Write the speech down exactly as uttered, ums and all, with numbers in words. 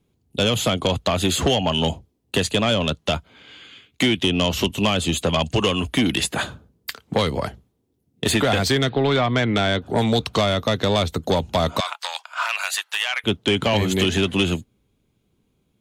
Ja jossain kohtaa siis huomannut kesken ajon, että kyytiin noussut naisystävä on pudonnut kyydistä. Voi voi. Ja sitten, kyllähän siinä kun lujaa mennään ja on mutkaa ja kaikenlaista kuoppaa ja kattoa. Hänhän sitten järkyttyi, kauhistui, niin, siitä tuli se